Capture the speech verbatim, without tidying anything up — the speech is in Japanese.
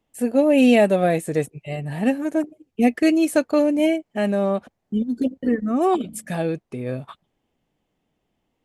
すごいいいアドバイスですね。なるほどね。逆にそこをね、あの、眠くなるのを使うっていう。